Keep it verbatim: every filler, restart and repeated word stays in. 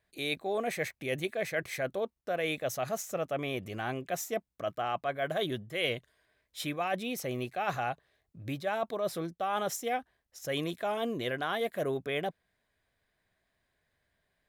एकोनषष्ट्यधिकषड्शतोत्तरैकसहस्रतमे दिनाङ्कस्य प्रतापगढयुद्धे शिवाजीसैनिकाः बिजापुरसुल्तानस्य सैनिकान् निर्णायकरूपेण